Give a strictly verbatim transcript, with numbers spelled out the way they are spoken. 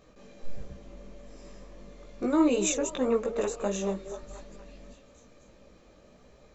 ну и еще что нибудь расскажи.